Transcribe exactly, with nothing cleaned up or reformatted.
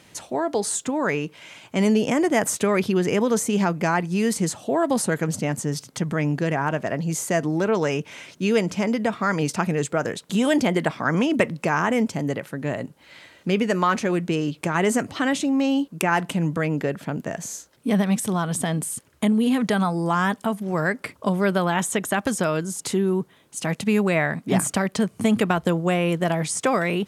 horrible story. And in the end of that story, he was able to see how God used his horrible circumstances to bring good out of it. And he said, literally, you intended to harm me. He's talking to his brothers. You intended to harm me, but God intended it for good. Maybe the mantra would be, God isn't punishing me. God can bring good from this. Yeah, that makes a lot of sense. And we have done a lot of work over the last six episodes to start to be aware yeah. and start to think about the way that our story